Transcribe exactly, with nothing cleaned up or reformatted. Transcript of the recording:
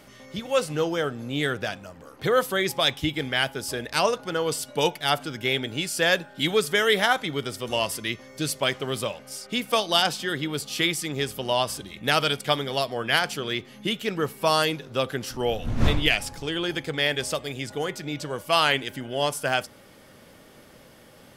He was nowhere near that number. Paraphrased by Keegan Matheson, Alek Manoah spoke after the game and he said he was very happy with his velocity despite the results. He felt last year he was chasing his velocity. Now that it's coming a lot more naturally, he can refine the control. And yes, clearly the command is something he's going to need to refine if he wants to have